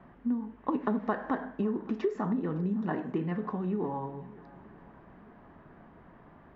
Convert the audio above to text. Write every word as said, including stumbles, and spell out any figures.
No. Oh, uh, but but you did you submit your name like they never call you or